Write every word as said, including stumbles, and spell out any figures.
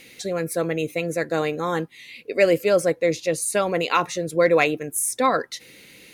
Especially when so many things are going on, it really feels like there's just so many options. Where do I even start?